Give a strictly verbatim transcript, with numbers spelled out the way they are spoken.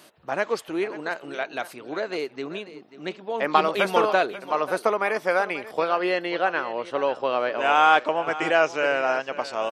van a construir una, la, la figura de, de, un, de un equipo en baloncesto, inmortal. ¿En baloncesto lo merece, Dani? ¿Juega bien y gana o solo juega bien? Ya, ¿cómo me tiras eh, el año pasado?